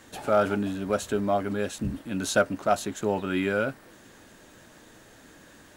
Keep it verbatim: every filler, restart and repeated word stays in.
Prize winner is the Western Amalgamation in the seven classics over the year.